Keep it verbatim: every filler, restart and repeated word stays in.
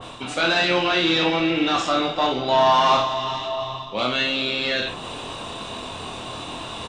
فليغيرن خلق الله ومن يت